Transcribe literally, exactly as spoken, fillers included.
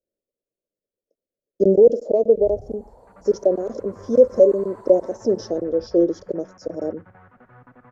Ihm wurde vorgeworfen, sich danach in vier Fällen der Rassenschande schuldig gemacht zu haben.